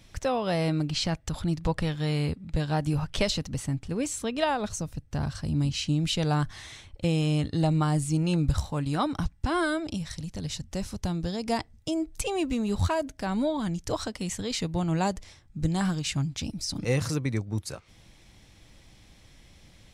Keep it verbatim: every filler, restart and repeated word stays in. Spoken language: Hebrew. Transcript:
דוקטור מגישת תוכנית בוקר ברדיו הקשת בסנט לואיס, רגילה לחשוף את החיים האישיים שלה למאזינים בכל יום. הפעם היא החליטה לשתף אותם ברגע אינטימי במיוחד, כאמור, הניתוח הקיסרי שבו נולד בנה הראשון ג'יימסון. איך זה בדיוק בוצע?